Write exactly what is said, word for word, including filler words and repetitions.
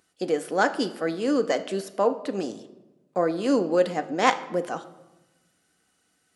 It is lucky for you that you spoke to me, or you would have met with a